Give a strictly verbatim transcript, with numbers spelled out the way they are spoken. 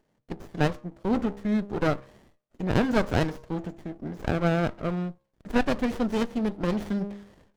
gibt es vielleicht einen Prototyp oder einen Ansatz eines Prototypen, aber ähm, es hat natürlich schon sehr viel mit Menschen